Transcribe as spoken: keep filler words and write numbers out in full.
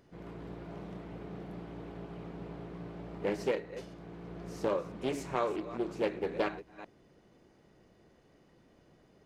That's it. So this is how it looks like the duct